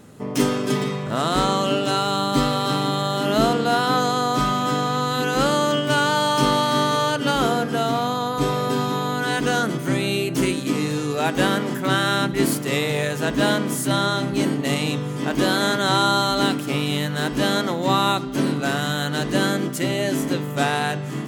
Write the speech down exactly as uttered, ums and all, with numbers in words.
I done climbed your stairs, I done sung your name, I done all I can, I done walked the line, I done testified